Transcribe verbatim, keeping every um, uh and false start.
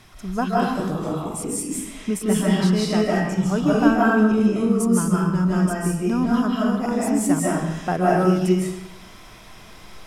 وقت خداحافظی. مثل همیشه در انتهای برنامه امروز ممنونم از بهنام همکار عزیزم برای